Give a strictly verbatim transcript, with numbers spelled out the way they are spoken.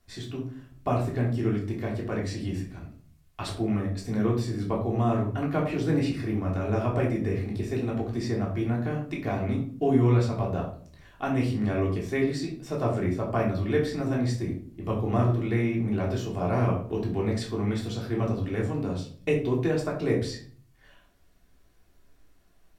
του πάρθηκαν κυριολεκτικά και παρεξηγήθηκαν. Ας πούμε, στην ερώτηση της Μπακομάρου, αν κάποιος δεν έχει χρήματα αλλά αγαπάει την τέχνη και θέλει να αποκτήσει ένα πίνακα, τι κάνει, ο Ιώλας απαντά. Αν έχει μυαλό και θέληση, θα τα βρει, θα πάει να δουλέψει, να δανειστεί. Η Μπακομάρου του λέει: μιλάτε σοβαρά, ότι μπορεί να εξοικονομήσει τόσα χρήματα δουλεύοντας? Ε, τότε ας τα κλέψει.